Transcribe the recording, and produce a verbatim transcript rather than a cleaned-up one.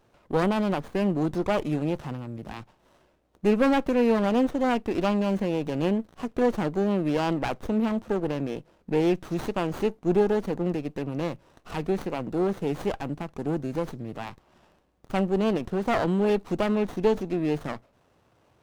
원하는 학생 모두가 이용이 가능합니다. 밀봉학교를 이용하는 초등학교 일 학년생에게는 학교 적응을 위한 맞춤형 프로그램이 매일 두 시간씩 무료로 제공되기 때문에 가교 시간도 세 시 안팎으로 늦어집니다. 정부는 교사 업무의 부담을 줄여주기 위해서